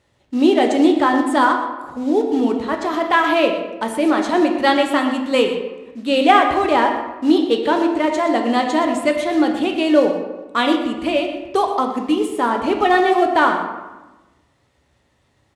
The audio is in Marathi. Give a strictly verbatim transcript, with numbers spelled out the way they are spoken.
मी रजनीकांतचा खूप मोठा चाहता आहे असे माझ्या मित्राने सांगितले. गेल्या आठवड्यात मी एका मित्राच्या लग्नाच्या रिसेप्शनमध्ये गेलो आणि तिथे तो अगदी साधेपणाने होता.